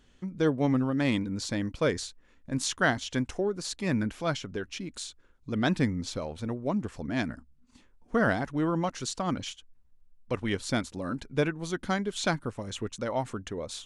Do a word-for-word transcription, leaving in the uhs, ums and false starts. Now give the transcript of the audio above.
Their woman remained in the same place, and scratched and tore the skin and flesh of their cheeks, lamenting themselves in a wonderful manner. Whereat we were much astonished. But we have since learnt that it was a kind of sacrifice which they offered to us.